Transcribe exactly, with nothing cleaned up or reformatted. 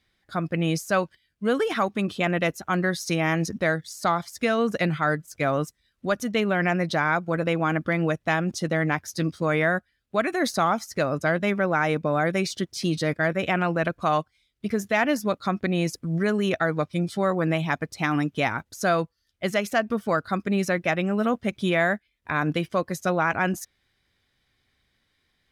companies. So really helping candidates understand their soft skills and hard skills. What did they learn on the job? What do they want to bring with them to their next employer? What are their soft skills? Are they reliable? Are they strategic? Are they analytical? Because that is what companies really are looking for when they have a talent gap. So as I said before, companies are getting a little pickier. Um, they focused a lot on